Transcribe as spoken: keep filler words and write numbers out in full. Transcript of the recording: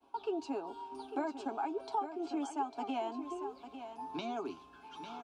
talking to? Bertram, are you talking to yourself again? Mary.